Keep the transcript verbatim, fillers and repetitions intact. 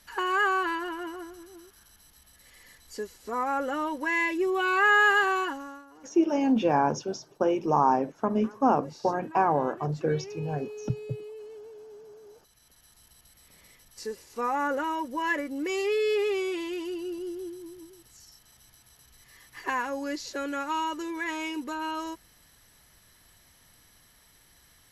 to follow where you are. Dixieland Jazz was played live from a club for an hour on Thursday nights. To follow what it means. I wish on all the rainbow